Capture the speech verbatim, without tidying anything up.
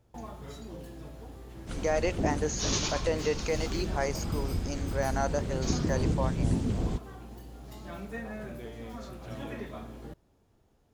Garrett Anderson attended Kennedy High School in Granada Hills, California.